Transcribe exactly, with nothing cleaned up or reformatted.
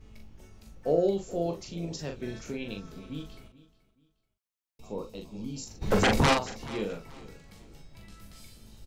All four teams have been training week for at least the past year.